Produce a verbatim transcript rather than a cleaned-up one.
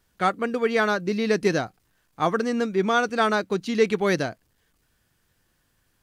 കാഠ്മണ്ഡു വഴിയാണ് ദില്ലിയിലെത്തിയത്. അവിടെ നിന്നും വിമാനത്തിലാണ് കൊച്ചിയിലേക്ക് പോയത്.